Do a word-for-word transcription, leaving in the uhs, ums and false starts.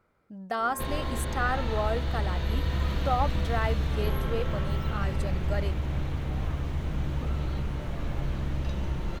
दासले स्टार वर्ल्डका लागि top drive gateway पनि आयोजन गरे।